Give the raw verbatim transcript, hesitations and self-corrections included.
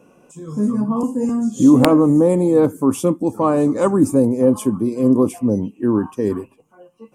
You have a mania for simplifying everything, answered the Englishman, irritated.